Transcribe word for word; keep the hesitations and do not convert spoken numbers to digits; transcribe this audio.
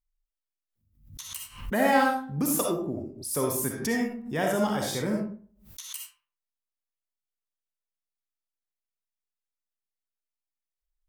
Ɗaya bisa uku sau sittin ya zama ashirin.